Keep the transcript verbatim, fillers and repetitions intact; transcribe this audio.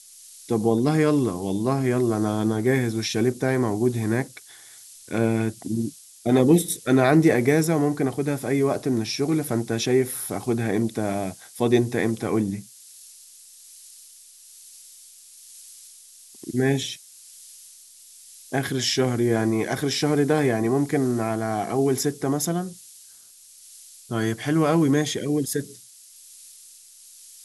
طب والله يلا، والله يلا، انا انا جاهز والشاليه بتاعي موجود هناك. آه انا بص، انا عندي اجازة وممكن اخدها في اي وقت من الشغل، فانت شايف اخدها امتى؟ فاضي انت امتى؟ قول لي. ماشي. اخر الشهر يعني، اخر الشهر ده يعني ممكن على اول ستة مثلا. طيب حلو قوي، ماشي اول ستة.